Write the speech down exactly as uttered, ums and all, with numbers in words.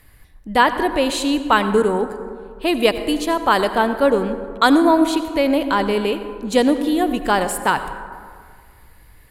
दात्रपेशी पांडुरोग हे व्यक्तीच्या पालकांकडून आनुवंशिकतेने आलेले जनुकीय विकार असतात.